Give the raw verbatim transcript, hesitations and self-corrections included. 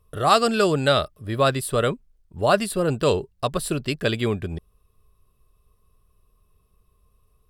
రాగంలో ఉన్న వివాది స్వరం వాది స్వరంతో అపశృతి కలిగి ఉంటుంది.